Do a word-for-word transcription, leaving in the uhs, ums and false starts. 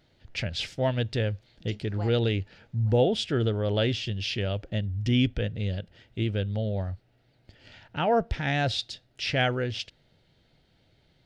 transformative. It could really bolster the relationship and deepen it even more. Our past cherished